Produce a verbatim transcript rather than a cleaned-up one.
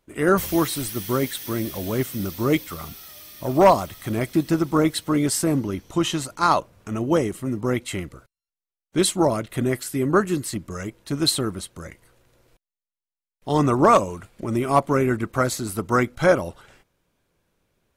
The air forces the brake spring away from the brake drum. A rod connected to the brake spring assembly pushes out and away from the brake chamber. This rod connects the emergency brake to the service brake. On the road, when the operator depresses the brake pedal,